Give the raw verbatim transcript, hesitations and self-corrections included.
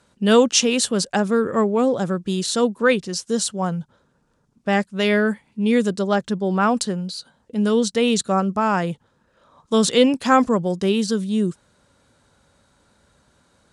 No chase was ever or will ever be so great as this one. Back there, near the Delectable Mountains, in those days gone by, those incomparable days of youth.